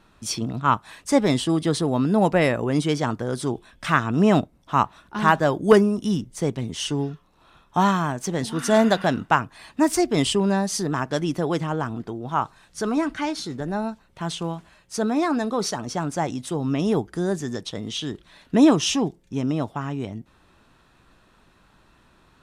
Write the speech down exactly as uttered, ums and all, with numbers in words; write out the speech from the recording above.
情哈，这本书就是我们诺贝尔文学奖得主卡缪哈他的《瘟疫》这本书。哇，这本书真的很棒。那这本书呢是玛格丽特为他朗读哈，怎么样开始的呢？他说，怎么样能够想象在一座没有鸽子的城市，没有树也没有花园，